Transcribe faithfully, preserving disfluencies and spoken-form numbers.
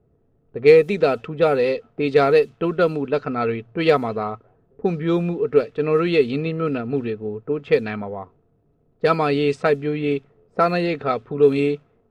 တကယ်သိတာထူးခြားတဲ့တေချာတဲ့တိုးတက်မှုလက္ခဏာတွေတွေ့ရမှာသာဖွံ့ဖြိုးမှုအတွက်ကျွန်တော်တို့ရဲ့ယင်းနှိမ့်ညွတ်မှုတွေကိုတိုးချဲ့နိုင်မှာပါ။ကျန်းမာရေးစိုက်ပျိုးရေးစားနပ်ရိက္ခာဖူလုံရေး